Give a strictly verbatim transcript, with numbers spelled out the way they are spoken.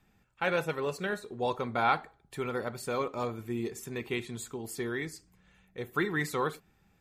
Hi, best ever listeners. Welcome back to another episode of the Syndication School series, a free resource